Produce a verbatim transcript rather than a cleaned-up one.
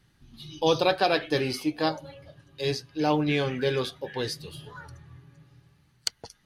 Otra característica es la unión de los opuestos.